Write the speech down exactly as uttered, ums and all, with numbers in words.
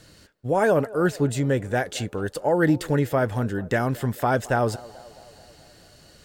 Why on earth would you make that cheaper? It's already twenty-five hundred dollars, down from five thousand dollars.